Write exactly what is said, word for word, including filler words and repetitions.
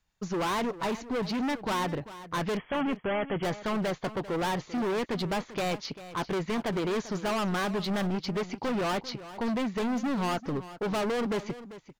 usuário a explodir na quadra. A versão repleta de ação desta popular silhueta de basquete apresenta adereços ao amado dinamite desse coiote, com desenhos no rótulo. O valor desse